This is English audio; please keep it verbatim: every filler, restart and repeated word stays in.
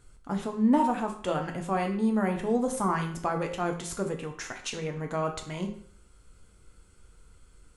I shall never have done if I enumerate all the signs by which I have discovered your treachery in regard to me.